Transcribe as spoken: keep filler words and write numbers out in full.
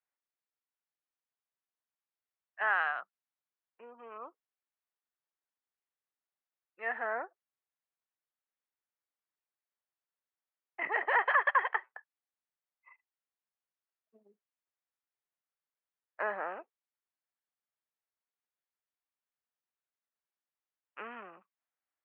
Ah, uhum. Aham. Hum. Aham. Hum.